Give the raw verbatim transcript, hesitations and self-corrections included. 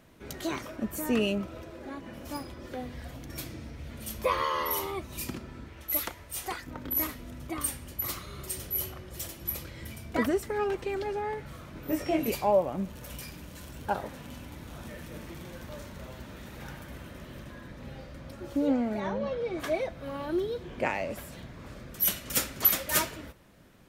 Let's see. Is this where all the cameras are? This can't be all of them. Oh. Hmm. That one is it, Mommy? Guys.